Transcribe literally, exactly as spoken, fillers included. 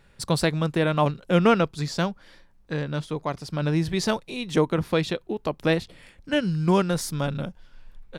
se consegue manter a nona, a nona posição uh, na sua quarta semana de exibição, e Joker fecha o top dez na nona semana